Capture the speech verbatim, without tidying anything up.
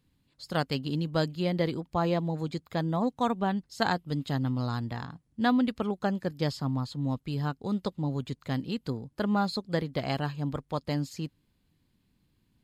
Strategi ini bagian dari upaya mewujudkan nol korban saat bencana melanda. Namun diperlukan kerjasama semua pihak untuk mewujudkan itu, termasuk dari daerah yang berpotensi